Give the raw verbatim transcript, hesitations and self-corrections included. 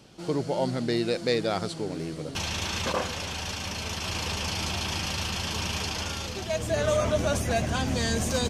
Geroepen om hun bijdrage komen leveren. Ik stel een verslag aan mensen